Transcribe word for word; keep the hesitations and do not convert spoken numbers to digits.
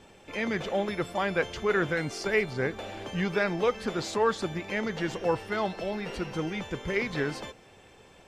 Image only to find that Twitter then saves it. You then look to the source of the images or film only to delete the pages.